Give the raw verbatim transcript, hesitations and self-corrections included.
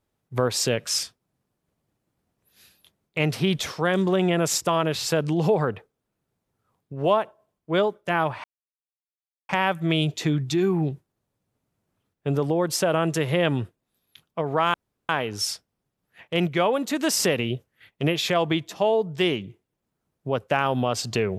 Verse six. And he, trembling and astonished, said, Lord, what wilt thou have me to do? And the Lord said unto him, Arise, and go into the city, and it shall be told thee what thou must do.